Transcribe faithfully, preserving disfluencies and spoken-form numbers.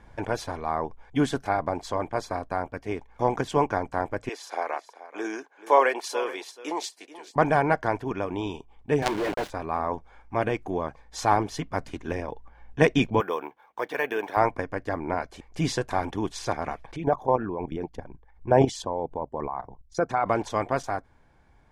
เป็นภาษาลาวอยู่สถาบันสอนภาษาต่างประเทศของกระทรวงการต่างประเทศสหรัฐหรือ Foreign Service Institute บรรดานักการทูตเหล่านี้ได้ทำเรียนภาษาลาวมาได้กว่าสามสิบอาทิตย์แล้วและอีกบ่ดนก็จะได้เดินทางไปประจำหน้าที่ที่สถานทูตสหรัฐที่นครหลวงเวียงจันทน์ในสปป.ลาวสถาบันสอนภาษา